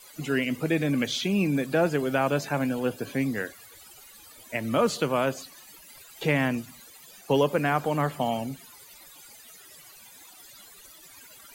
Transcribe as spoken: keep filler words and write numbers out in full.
and put it in a machine that does it without us having to lift a finger. And most of us can pull up an app on our phone,